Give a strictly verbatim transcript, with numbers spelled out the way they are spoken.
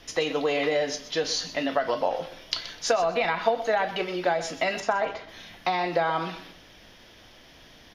stay the way it is just in the regular bowl. So again, I hope that I've given you guys some insight, and um,